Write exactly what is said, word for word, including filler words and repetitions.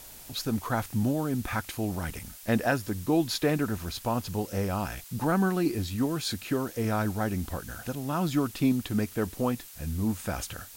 helps them craft more impactful writing. And as the gold standard of responsible A I, Grammarly is your secure A I writing partner that allows your team to make their point and move faster.